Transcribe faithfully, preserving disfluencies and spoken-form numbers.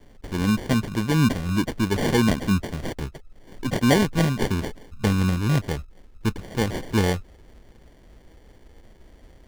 in front of the window which we were so much interested. It's lower branches than in a river, with the first floor